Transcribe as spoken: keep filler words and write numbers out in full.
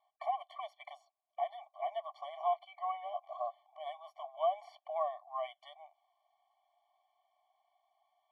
kind of a twist because I didn't, I never played hockey growing up, uh-huh. but it was the one sport where I didn't